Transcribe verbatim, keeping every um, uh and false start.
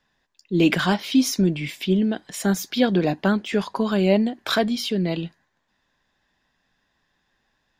Les graphismes du film s'inspirent de la peinture coréenne traditionnelle.